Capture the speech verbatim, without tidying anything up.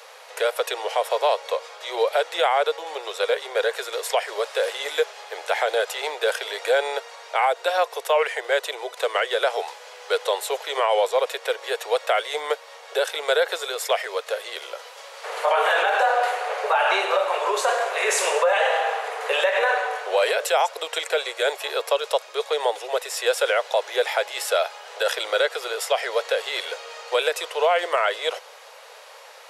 كافة المحافظات يؤدي عدد من نزلاء مراكز الإصلاح والتأهيل امتحاناتهم داخل لجان أعدها قطاع الحماية المجتمعية لهم بالتنسيق مع وزارة التربية والتعليم داخل مراكز الإصلاح والتأهيل. طبعا المادة وبعدين رقم جلوسك لاسم مباعد اللجنة. ويأتي عقد تلك اللجان في إطار تطبيق منظومة السياسة العقابية الحديثة داخل مراكز الإصلاح والتأهيل والتي تراعي معايير